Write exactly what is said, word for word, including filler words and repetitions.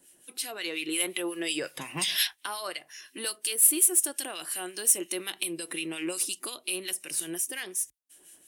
mucha variabilidad entre uno y otro. Ajá. Ahora, lo que sí se está trabajando es el tema endocrinológico en las personas trans.